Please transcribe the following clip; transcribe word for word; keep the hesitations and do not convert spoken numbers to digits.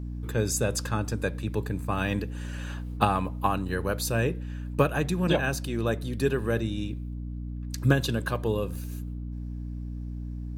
because that's content that people can find um, on your website. But I do want to yeah. ask you, like, you did already mention a couple of